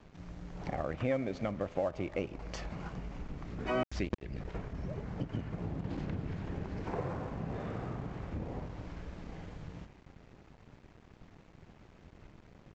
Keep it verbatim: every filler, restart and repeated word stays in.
Our hymn is number forty-eight. Seated.